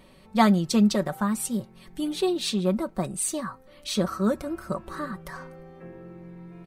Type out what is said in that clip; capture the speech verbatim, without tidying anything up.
让你真正的发现并认识人的本相是何等可怕的。